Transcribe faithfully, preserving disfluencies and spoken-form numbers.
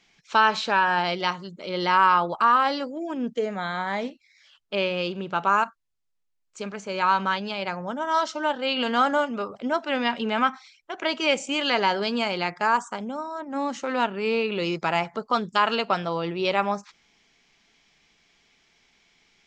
falla el, as- el agua, algún tema hay. Eh, y mi papá siempre se daba maña, era como, no, no, yo lo arreglo, no, no, no, no, pero mi, y mi mamá, no, pero hay que decirle a la dueña de la casa, no, no, yo lo arreglo, y para después contarle cuando volviéramos